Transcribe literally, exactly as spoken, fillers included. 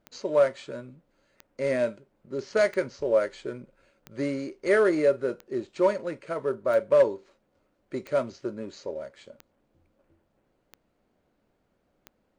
selection and the second selection, the area that is jointly covered by both becomes the new selection.